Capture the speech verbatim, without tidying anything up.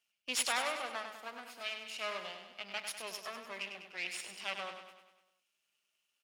He starred among former Flame showrunner and Mexico's own version of Grease entitled